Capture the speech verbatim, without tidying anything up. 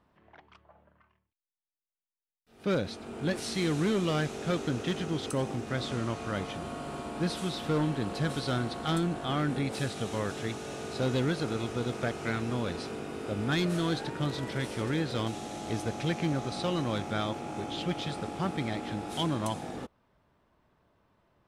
First, let's see a real-life Copeland digital scroll compressor in operation. This was filmed in Temperzone's own R and D test laboratory, so there is a little bit of background noise. The main noise to concentrate your ears on is the clicking of the solenoid valve, which switches the pumping action on and off